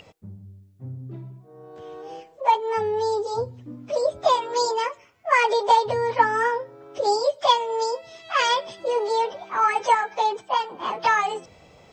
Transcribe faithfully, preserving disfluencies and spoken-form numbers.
But Mummy ji, please tell me na, what did I do wrong? Please tell me. And you give all chocolates and toys